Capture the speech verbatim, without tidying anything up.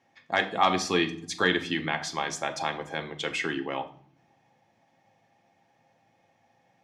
I, obviously, it's great if you maximize that time with him, which I'm sure you will.